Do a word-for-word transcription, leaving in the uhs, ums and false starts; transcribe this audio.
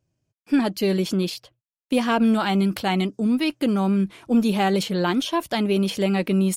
Natürlich nicht. Wir haben nur einen kleinen Umweg genommen, um die herrliche Landschaft ein wenig länger genießen